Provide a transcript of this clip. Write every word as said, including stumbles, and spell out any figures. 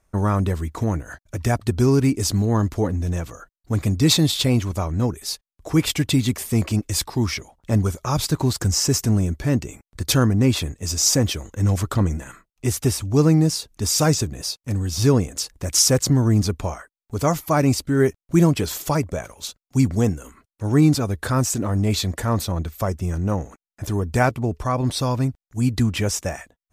around every corner, adaptability is more important than ever. When conditions change without notice, quick strategic thinking is crucial. And with obstacles consistently impending, determination is essential in overcoming them. It's this willingness, decisiveness, and resilience that sets Marines apart. With our fighting spirit, we don't just fight battles, we win them. Marines are the constant our nation counts on to fight the unknown. And through adaptable problem solving, we do just that.